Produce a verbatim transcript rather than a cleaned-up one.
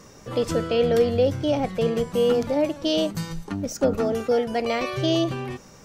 छोटे छोटे लोई लेके हथेली पे धर के इसको गोल गोल बना के